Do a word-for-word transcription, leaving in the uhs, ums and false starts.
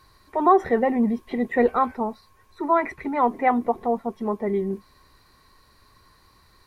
Cependant se révèle une vie spirituelle intense, souvent exprimée en termes portant au sentimentalisme.